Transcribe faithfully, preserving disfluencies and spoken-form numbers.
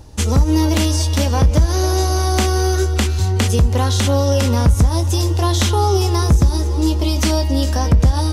Словно в речке вода. День прошел и назад, день прошел и назад не придет никогда.